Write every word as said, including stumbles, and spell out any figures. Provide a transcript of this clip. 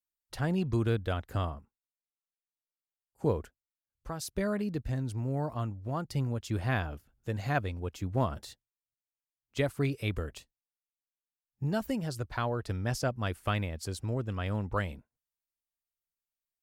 tiny buddha dot com. Quote, prosperity depends more on wanting what you have than having what you want. Jeffrey Abert. Nothing has the power to mess up my finances more than my own brain.